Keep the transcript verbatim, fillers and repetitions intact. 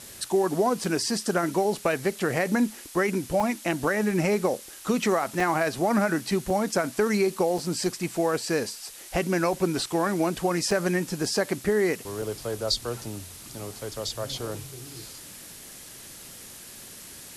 Scored once and assisted on goals by Victor Hedman, Braden Point, and Brandon Hagel. Kucherov now has one hundred two points on thirty-eight goals and sixty-four assists. Hedman opened the scoring one twenty-seven into the second period. We really played desperate, and you know we played to our structure. And